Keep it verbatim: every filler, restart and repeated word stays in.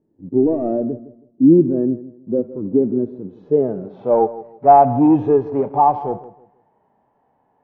blood, even the forgiveness of sins. So God uses the Apostle